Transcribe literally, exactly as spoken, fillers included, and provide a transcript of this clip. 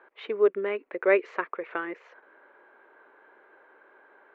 she would make the great sacrifice.